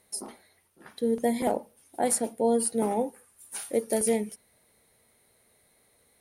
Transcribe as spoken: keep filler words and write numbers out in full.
To the hell, I suppose. No, it doesn't.